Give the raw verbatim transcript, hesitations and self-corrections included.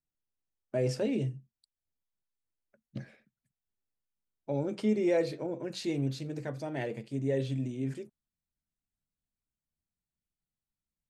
É isso aí. Um queria agi- um, um time, o time do Capitão América, queria agir livre.